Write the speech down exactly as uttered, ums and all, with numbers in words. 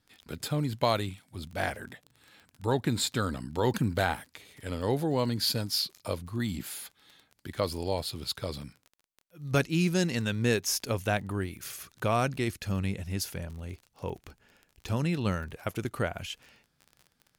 But Tony's body was battered. Broken sternum, broken back, and an overwhelming sense of grief because of the loss of his cousin. But even in the midst of that grief, God gave Tony and his family hope. Tony learned after the crash